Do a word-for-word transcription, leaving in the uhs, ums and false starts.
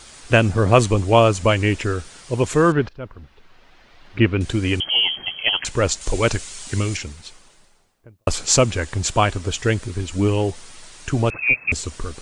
Then her husband was, by nature, of a fervid temperament, given to the expressed poetic emotions, and thus subject, in spite of the strength of his will, to much of purpose.